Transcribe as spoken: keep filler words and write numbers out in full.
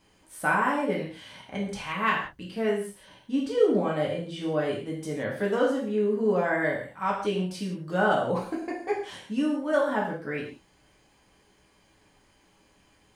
side and and tap because you do want to enjoy the dinner. For those of you who are opting to go, you will have a great